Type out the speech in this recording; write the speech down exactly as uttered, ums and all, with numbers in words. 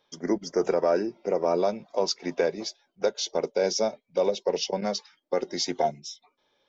Els grups de treball prevalen els criteris d'expertesa de les persones participants.